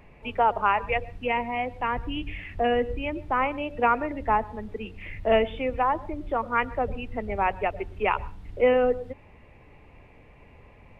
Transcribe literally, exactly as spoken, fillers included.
का आभार व्यक्त किया है। साथ ही सीएम साय ने ग्रामीण विकास मंत्री शिवराज सिंह चौहान का भी धन्यवाद ज्ञापित किया।